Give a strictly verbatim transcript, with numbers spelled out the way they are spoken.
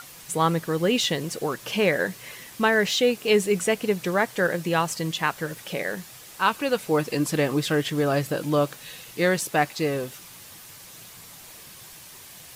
Islamic Relations, or CARE. Myra Sheikh is executive director of the Austin chapter of CARE. After the fourth incident, we started to realize that, look, irrespective